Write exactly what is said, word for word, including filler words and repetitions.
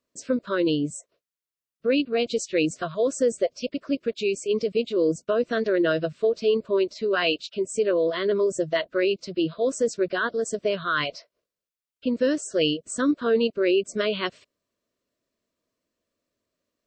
from ponies. Breed registries for horses that typically produce individuals both under and over fourteen point two age consider all animals of that breed to be horses regardless of their height. Conversely, some pony breeds may have